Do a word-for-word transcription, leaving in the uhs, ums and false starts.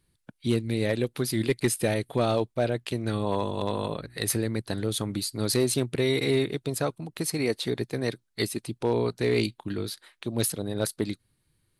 y en medida de lo posible que esté adecuado para que no eh, se le metan los zombies. No sé, siempre he, he pensado como que sería chévere tener este tipo de vehículos que muestran en las películas.